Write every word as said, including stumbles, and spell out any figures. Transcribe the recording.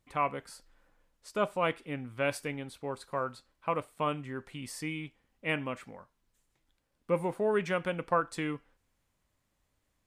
topics. Stuff like investing in sports cards, how to fund your P C, and much more. But before we jump into part two,